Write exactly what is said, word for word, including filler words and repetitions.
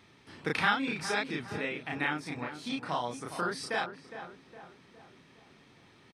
The county executive today announcing what he calls the first step